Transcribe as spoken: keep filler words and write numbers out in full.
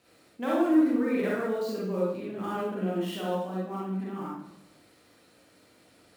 No one who can read ever looks at a book, even unopened on a shelf, like one who cannot.